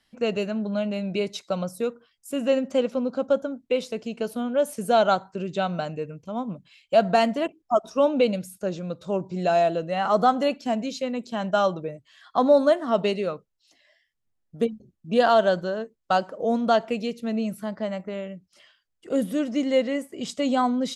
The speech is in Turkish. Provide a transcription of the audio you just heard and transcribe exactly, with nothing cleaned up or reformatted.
dedim, bunların dedim bir açıklaması yok. Siz dedim telefonu kapatın, beş dakika sonra sizi arattıracağım ben dedim, tamam mı? Ya ben direkt patron benim stajımı torpille ayarladı. Yani adam direkt kendi iş yerine kendi aldı beni. Ama onların haberi yok. Beni bir aradı. Bak on dakika geçmedi insan kaynakları. Özür dileriz işte yanlış